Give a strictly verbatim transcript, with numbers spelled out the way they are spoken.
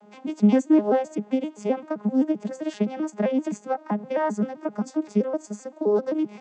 Ведь местные власти перед тем, как выдать разрешение на строительство, обязаны проконсультироваться с экологами